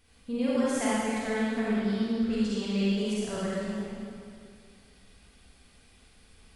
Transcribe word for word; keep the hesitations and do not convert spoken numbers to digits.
He knew it was Seth returning from an evening preaching and made haste over to him.